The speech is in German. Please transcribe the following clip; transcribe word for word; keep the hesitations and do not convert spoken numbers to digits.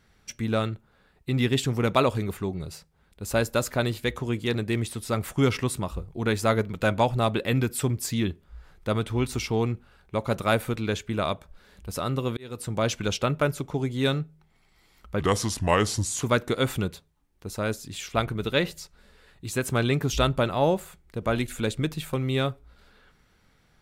Spielern in die Richtung, wo der Ball auch hingeflogen ist. Das heißt, das kann ich wegkorrigieren, indem ich sozusagen früher Schluss mache. Oder ich sage, dein Bauchnabel endet zum Ziel. Damit holst du schon locker drei Viertel der Spieler ab. Das andere wäre zum Beispiel das Standbein zu korrigieren. Weil das ist meistens zu weit geöffnet. Das heißt, ich flanke mit rechts, ich setze mein linkes Standbein auf, der Ball liegt vielleicht mittig von mir.